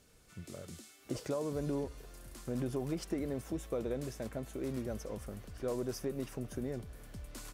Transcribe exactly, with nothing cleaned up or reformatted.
und bleiben. Ich glaube, wenn du, wenn du so richtig in dem Fußball drin bist, dann kannst du eh nie ganz aufhören. Ich glaube, das wird nicht funktionieren.